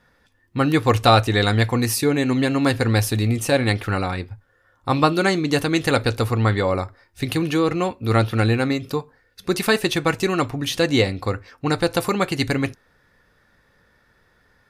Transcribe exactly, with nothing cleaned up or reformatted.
Ma il mio portatile e la mia connessione non mi hanno mai permesso di iniziare neanche una live. Abbandonai immediatamente la piattaforma viola, finché un giorno, durante un allenamento, Spotify fece partire una pubblicità di Anchor, una piattaforma che ti permette